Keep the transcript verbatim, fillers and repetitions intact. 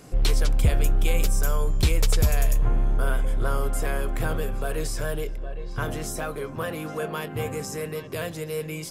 Bitch, I'm Kevin Gates, I don't get tired. Uh, long time coming, but it's hunted. I'm just talking money with my niggas in the dungeon, and these